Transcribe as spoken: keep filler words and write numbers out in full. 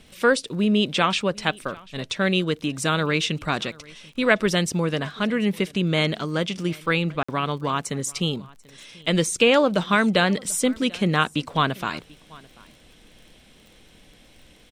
First, we meet Joshua Tepfer, an attorney with the Exoneration Project. He represents more than one hundred fifty men allegedly framed by Ronald Watts and his team. And the scale of the harm done simply cannot be quantified.